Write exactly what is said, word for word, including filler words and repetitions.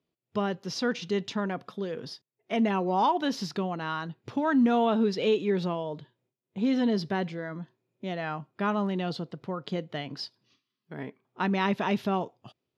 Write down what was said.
but the search did turn up clues. And now while all this is going on, poor Noah, who's eight years old, he's in his bedroom, you know, God only knows what the poor kid thinks. Right. I mean, I, I felt